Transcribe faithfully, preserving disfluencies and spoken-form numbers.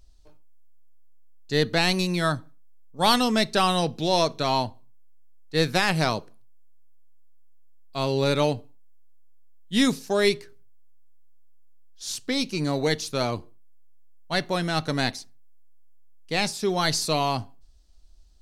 Did banging your Ronald McDonald blow-up doll, did that help? A little. You freak. Speaking of which, though, White Boy Malcolm X, guess who I saw